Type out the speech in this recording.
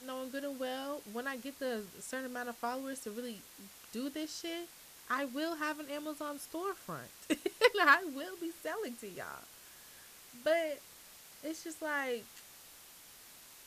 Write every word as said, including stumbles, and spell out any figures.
knowing good and well, when I get the certain amount of followers to really do this shit, I will have an Amazon storefront. And I will be selling to y'all. But it's just like,